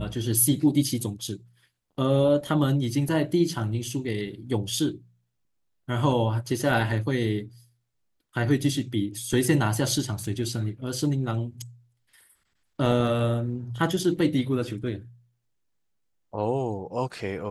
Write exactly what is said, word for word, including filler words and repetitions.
呃，就是西部第七种子，而他们已经在第一场已经输给勇士，然后接下来还会还会继续比，谁先拿下四场谁就胜利。而森林狼，呃，他就是被低估的球队。哦，OK